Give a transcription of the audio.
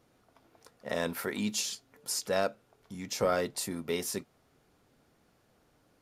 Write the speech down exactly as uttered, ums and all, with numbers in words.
And for each step, you try to basically